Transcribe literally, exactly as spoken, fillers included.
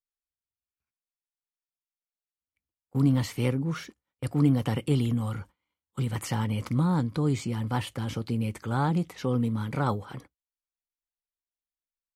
Kuningas Fergus ja kuningatar Elinor olivat saaneet maan toisiaan vastaan sotineet klaanit solmimaan rauhan.